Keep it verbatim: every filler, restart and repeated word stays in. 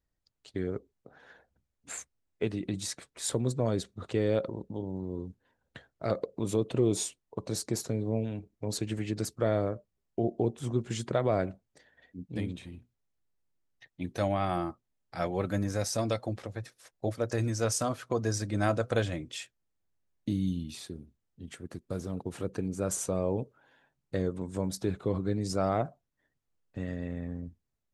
Que ele, ele diz que somos nós, porque o, o- a- os outros outras questões vão, vão ser divididas para outros grupos de trabalho. E, Entendi. Então a, a organização da confra- confraternização ficou designada para gente. isso. A gente vai ter que fazer uma confraternização, é, v- vamos ter que organizar.